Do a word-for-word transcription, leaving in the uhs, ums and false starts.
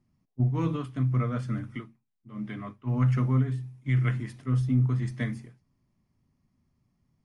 Jugó dos temporadas en el club, donde anotó ocho goles y registró cinco asistencias.